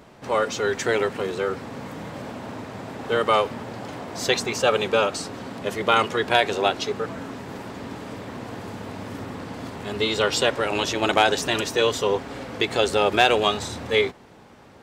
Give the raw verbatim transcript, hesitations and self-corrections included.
parts or trailer plates. They're they're about sixty, seventy bucks. If you buy them pre-packed, it's a lot cheaper. And these are separate unless you want to buy the stainless steel. So because the metal ones, they